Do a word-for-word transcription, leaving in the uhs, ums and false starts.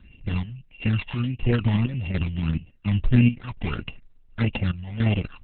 I'm just putting plug on and heading in. I'm putting upward. I turn the ladder.